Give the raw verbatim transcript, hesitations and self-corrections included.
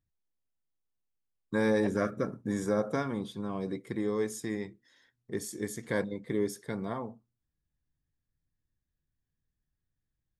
É, exata, exatamente, não, ele criou esse, esse, esse carinha criou esse canal.